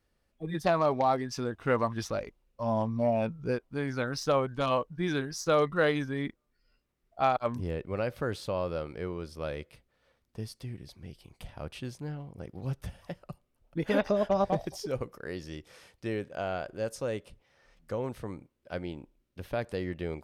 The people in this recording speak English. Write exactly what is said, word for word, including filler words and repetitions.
Anytime I walk into the crib, I'm just like, oh man, th- these are so dope. These are so crazy. Um, yeah, when I first saw them, it was like, this dude is making couches now? Like, what the hell? It's so crazy. Dude, uh, that's like going from, I mean, the fact that you're doing